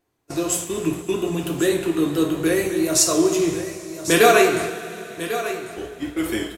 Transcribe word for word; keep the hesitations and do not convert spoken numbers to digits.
Deus, tudo, tudo muito bem, tudo andando bem e a saúde melhor ainda, melhor ainda. E prefeito,